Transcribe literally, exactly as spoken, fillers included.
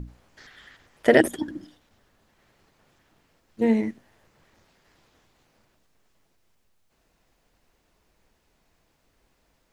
Interessante. É.